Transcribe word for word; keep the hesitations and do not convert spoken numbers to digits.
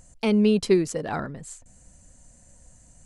"And me too," said Aramis.